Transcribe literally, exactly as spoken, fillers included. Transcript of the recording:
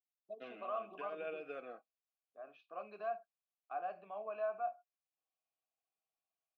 الشطرنج لا لا لا ده انا يعني الشطرنج ده على قد ما هو لعبه